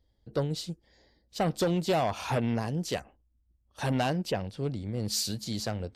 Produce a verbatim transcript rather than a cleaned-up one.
东西，像宗教很难讲，很难讲出里面实际上的